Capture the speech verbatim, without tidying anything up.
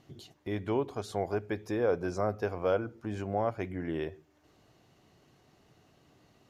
et d'autres sont répétés à des intervalles plus ou moins réguliers.